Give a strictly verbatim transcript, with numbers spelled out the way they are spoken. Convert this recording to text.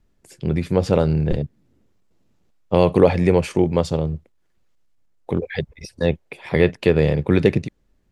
نضيف مثلا. اه، كل واحد ليه مشروب مثلا، كل واحد ليه سناك، حاجات كده يعني، كل ده كتير.